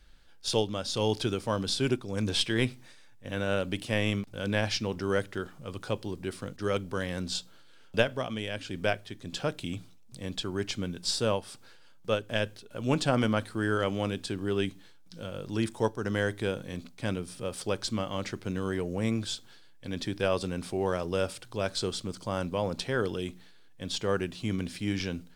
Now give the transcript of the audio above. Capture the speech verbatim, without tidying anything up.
sold my soul to the pharmaceutical industry and uh, became a national director of a couple of different drug brands. That brought me actually back to Kentucky and to Richmond itself. But at one time in my career, I wanted to really uh, leave corporate America and kind of uh, flex my entrepreneurial wings. And in two thousand four, I left GlaxoSmithKline voluntarily and started Human Fusion.